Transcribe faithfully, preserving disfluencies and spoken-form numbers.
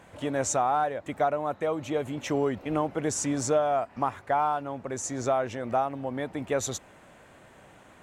aqui nessa área ficarão até o dia vinte e oito e não precisa marcar, não precisa agendar no momento em que essas